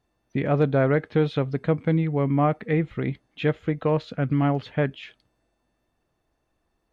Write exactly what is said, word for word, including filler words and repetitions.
The other directors of the company were Mark Avery, Jeffrey Goss and Miles Hedge.